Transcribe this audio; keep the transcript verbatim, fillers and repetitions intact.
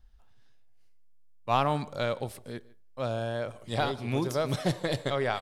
Waarom, uh, of... Uh, uh, ja, moet. We, oh ja,